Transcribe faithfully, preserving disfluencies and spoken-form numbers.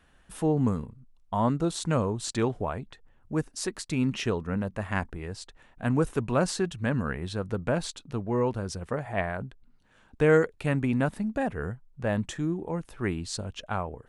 Full moon. On the snow still white, with sixteen children at the happiest, and with the blessed memories of the best the world has ever had, there can be nothing better than two or three such hours.